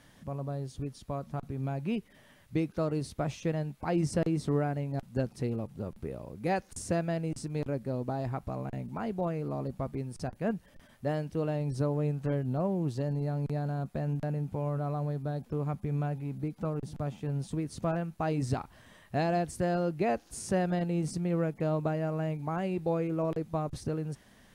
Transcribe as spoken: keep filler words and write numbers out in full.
followed by Sweet Spot, Happy Maggie. Victory's Passion and Paisa is running up the tail of the field. Gethsemane's Miracle by half a length. My Boy Lollipop in second. Then two lengths of Winter Nose and Young Yana Pendant in fourth. A long way back to Happy Maggie, Victory's Passion, Sweet Spot and Paisa. And that's still Gethsemane's Miracle by a length. My Boy Lollipop still in